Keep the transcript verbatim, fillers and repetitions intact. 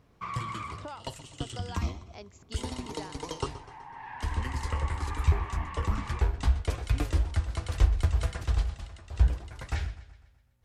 Crocs, Circle Line, and Skinny Pizza.